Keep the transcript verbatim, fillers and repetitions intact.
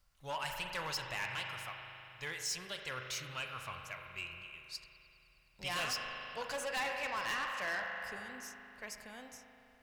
Well, I think there was a bad microphone. There, it seemed like there were two microphones that were being used. Because yeah. Well, because the guy who came on after, Coons, Chris Coons,